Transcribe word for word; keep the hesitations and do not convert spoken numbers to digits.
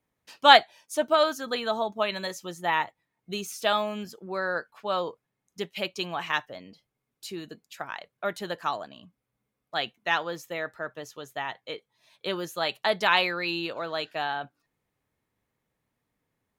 But supposedly the whole point of this was that these stones were, quote, depicting what happened to the tribe or to the colony. Like that was their purpose, was that it, it was like a diary or like a,